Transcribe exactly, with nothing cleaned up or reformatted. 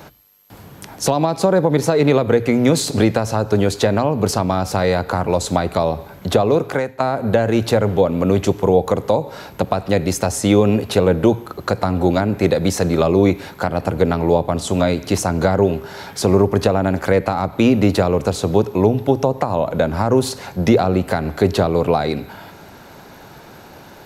Selamat sore pemirsa, inilah Breaking News, berita satu News Channel bersama saya Carlos Michael. Jalur kereta dari Cirebon menuju Purwokerto, tepatnya di stasiun Ciledug Ketanggungan, tidak bisa dilalui karena tergenang luapan sungai Cisanggarung. Seluruh perjalanan kereta api di jalur tersebut lumpuh total dan harus dialihkan ke jalur lain.